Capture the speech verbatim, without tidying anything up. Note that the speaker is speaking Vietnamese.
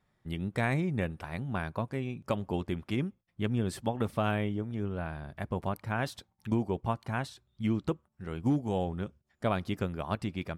những cái nền tảng mà có cái công cụ tìm kiếm giống như là Spotify, giống như là Apple Podcast, Google Podcast, YouTube, rồi Google nữa. Các bạn chỉ cần gõ Tri Kỷ Cảm